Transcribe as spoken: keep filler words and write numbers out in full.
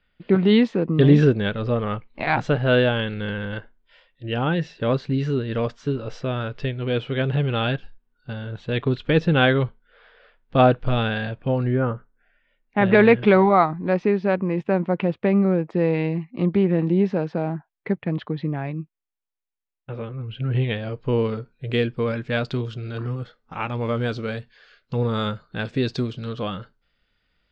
Du leasede den? Jeg leasede den, ja, det var sådan noget. Ja. Og så havde jeg en, øh, en Yaris, jeg også leasede i et års tid, og så tænkte jeg, nu vil jeg så gerne have min eget. Uh, så jeg gik tilbage til Naiko, bare et par, uh, par år nyere. Han blev uh, lidt klogere, lad os sige sådan, i stedet for at kaste penge ud til en bil, han leaser, så købte han sgu sin egen. Altså, nu, så nu hænger jeg på en gæld på halvfjerds tusind eller noget. Ah, der må være mere tilbage. Nogle af ja, firs tusind nu, tror jeg.